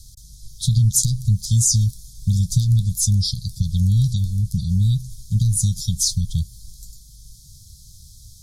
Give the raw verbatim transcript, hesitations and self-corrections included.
Zu dem Zeitpunkt hieß sie Militärmedizinische Akademie der Roten Armee in der Seekriegsflotte.